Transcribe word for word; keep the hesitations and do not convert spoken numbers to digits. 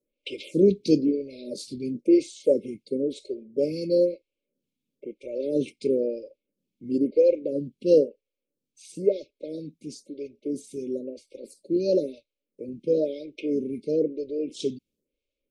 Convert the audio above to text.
che frutto di una studentessa che conosco bene, che tra l'altro mi ricorda un po' sia tante studentesse della nostra scuola e un po' anche il ricordo dolce di